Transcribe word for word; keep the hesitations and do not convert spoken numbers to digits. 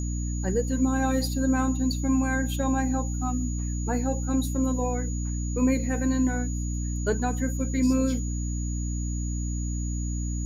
I lifted my eyes to the mountains, from where shall my help come? My help comes from the Lord, who made heaven and earth. Let not your foot be moved.